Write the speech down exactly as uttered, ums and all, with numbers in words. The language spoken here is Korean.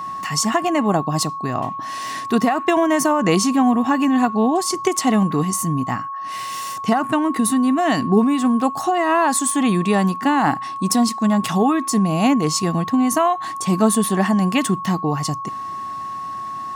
다시 확인해보라고 하셨고요. 또 대학병원에서 내시경으로 확인을 하고 씨티 촬영도 했습니다. 대학병원 교수님은 몸이 좀 더 커야 수술에 유리하니까 이천십구 년 겨울쯤에 내시경을 통해서 제거 수술을 하는 게 좋다고 하셨대요.